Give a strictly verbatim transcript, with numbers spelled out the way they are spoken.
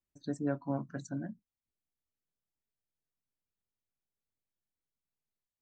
¿Has crecido como persona?